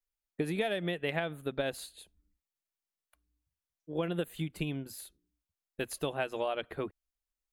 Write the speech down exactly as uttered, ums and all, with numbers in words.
Because you got to admit, they have the best, one of the few teams that still has a lot of cohesion